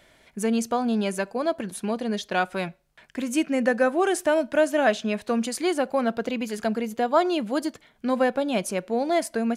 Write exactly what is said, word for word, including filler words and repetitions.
За неисполнение закона предусмотрены штрафы. Кредитные договоры станут прозрачнее, в том числе закон о потребительском кредитовании вводит новое понятие – полная стоимость